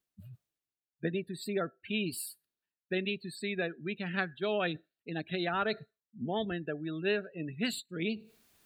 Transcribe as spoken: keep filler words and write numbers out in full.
They need to see our peace. They need to see that we can have joy in a chaotic moment that we live in history,